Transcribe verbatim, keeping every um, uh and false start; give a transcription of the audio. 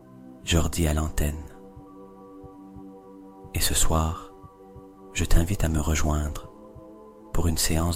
Jordi à l'antenne. Et ce soir, je t'invite à me rejoindre pour une séance